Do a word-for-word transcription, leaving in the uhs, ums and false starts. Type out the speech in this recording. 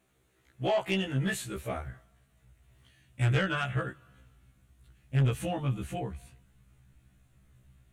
walking in the midst of the fire, and they're not hurt. And the form of the fourth